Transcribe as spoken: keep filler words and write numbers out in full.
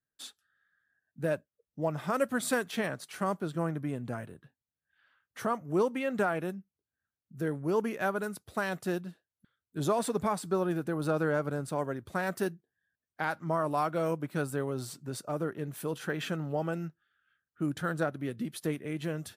that one hundred percent chance Trump is going to be indicted. Trump will be indicted. There will be evidence planted. There's also the possibility that there was other evidence already planted at Mar-a-Lago because there was this other infiltration woman who turns out to be a deep state agent